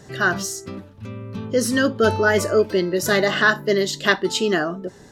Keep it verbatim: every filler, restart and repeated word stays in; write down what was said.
cuffs. His notebook lies open beside a half-finished cappuccino.